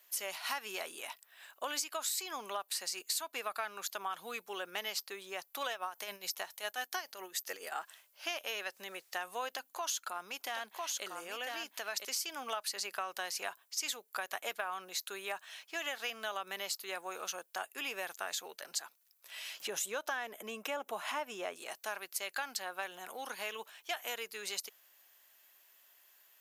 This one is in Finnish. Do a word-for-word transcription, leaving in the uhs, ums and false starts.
Se häviäjiä. Olisiko sinun lapsesi sopiva kannustamaan huipulle menestyjiä, tulevaa tennistähtiä tai taitoluistelijaa? He eivät nimittäin voita koskaan mitään, koskaan ellei mitään. ole riittävästi sinun lapsesi kaltaisia sisukkaita epäonnistujia, joiden rinnalla menestyjä voi osoittaa ylivertaisuutensa. Jos jotain, niin kelpo häviäjiä tarvitsee kansainvälinen urheilu ja erityisesti